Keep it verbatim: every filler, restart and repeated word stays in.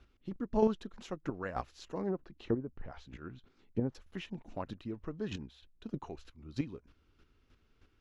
He proposed to construct a raft strong enough to carry the passengers and a sufficient quantity of provisions to the coast of New Zealand.